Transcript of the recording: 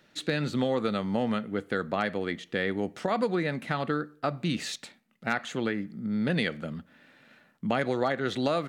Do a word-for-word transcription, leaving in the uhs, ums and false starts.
spends more than a moment with their Bible each day will probably encounter a beast. Actually, many of them. Bible writers love